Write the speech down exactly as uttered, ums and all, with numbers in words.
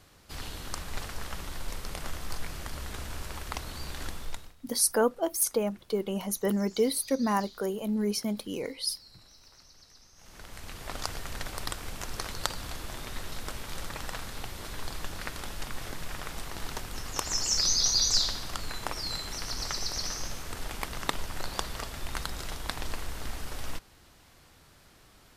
The scope of stamp duty has been reduced dramatically in recent years.